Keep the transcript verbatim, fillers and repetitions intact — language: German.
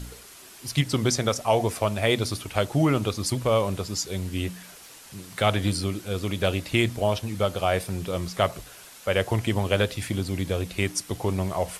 es gibt so ein bisschen das Auge von, hey, das ist total cool und das ist super und das ist irgendwie gerade die Solidarität branchenübergreifend. Es gab bei der Kundgebung relativ viele Solidaritätsbekundungen auch